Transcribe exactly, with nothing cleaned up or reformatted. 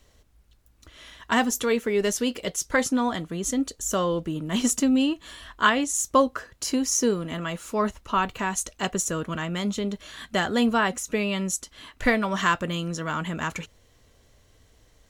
I have a story for you this week. It's personal and recent, so be nice to me. I spoke too soon in my fourth podcast episode when I mentioned that Lingva experienced paranormal happenings around him after